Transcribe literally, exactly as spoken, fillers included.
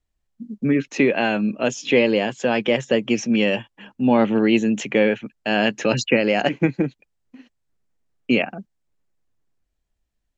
moved to um Australia, so I guess that gives me a more of a reason to go uh to Australia. Yeah.